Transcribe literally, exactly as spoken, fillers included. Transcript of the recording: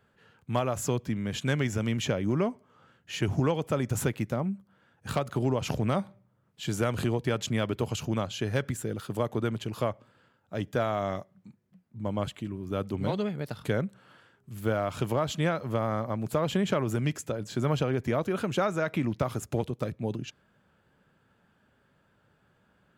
מה לעשות עם שני מיזמים שהיו לו, שהוא לא רצה להתעסק איתם, אחד קראו לו השכונה, שזה המחירות יד שנייה בתוך השכונה, שהפיסל, החברה הקודמת שלך, הייתה ממש כאילו, זה היה דומה. מאוד דומה, בטח. כן. והחברה השנייה, והמוצר השני שלו זה מיקסטיילס, שזה מה שהרגע תיארתי לכם, שאז זה היה כאילו תחס פרוטוטייפ מאוד ראשון.